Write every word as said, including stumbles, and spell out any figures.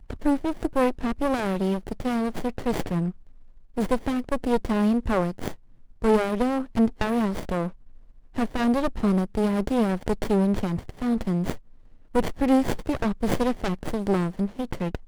The proof of the great popularity of the tale of Sir Tristram is the fact that the Italian poets, Boiardo and Ariosto, have founded upon it the idea of the two enchanted fountains, which produced the opposite effects of love and hatred.